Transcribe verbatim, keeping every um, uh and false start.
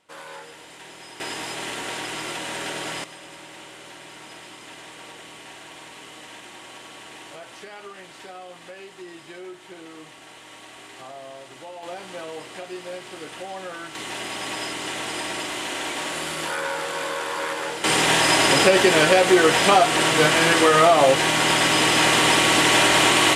That chattering sound may be due to uh, the ball end mill cutting into the corners and taking a heavier cut than anywhere else.